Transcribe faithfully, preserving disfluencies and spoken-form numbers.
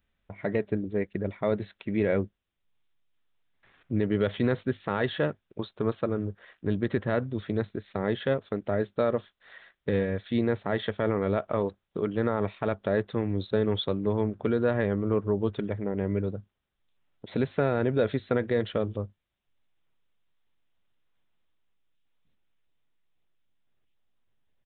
الحاجات اللي زي كده، الحوادث الكبيرة أوي، إن بيبقى في ناس لسه عايشة وسط مثلا إن البيت اتهد وفي ناس لسه عايشة، فأنت عايز تعرف آه، في ناس عايشة فعلا ولا لأ، وتقول لنا على الحالة بتاعتهم وإزاي نوصل لهم. كل ده هيعمله الروبوت اللي احنا هنعمله ده، بس لسه هنبدأ فيه السنة الجاية إن شاء الله.